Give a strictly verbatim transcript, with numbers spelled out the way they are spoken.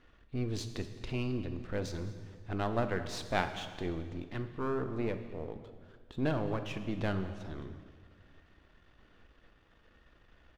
He was detained in prison, and a letter dispatched to the Emperor Leopold to know what should be done with him.